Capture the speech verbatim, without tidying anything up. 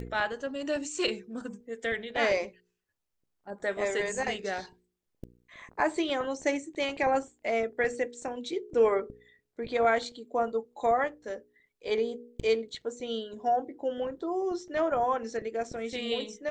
espada também deve ser uma eternidade. É, até você é desligar. Assim, eu não sei se tem aquela é, percepção de dor, porque eu acho que quando corta, ele, ele tipo assim, rompe com muitos neurônios, ligações Sim. de muitos neurônios.